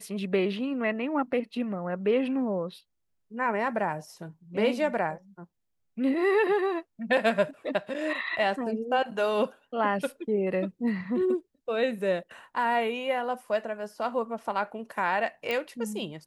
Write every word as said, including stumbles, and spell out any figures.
assim, de beijinho, não é nem um aperto de mão, é beijo no rosto. Não, é abraço. Beijo e Eita. abraço. É Aí, assustador. lasqueira. Pois é. Aí ela foi, atravessou a rua pra falar com o cara. Eu, tipo Hum, assim,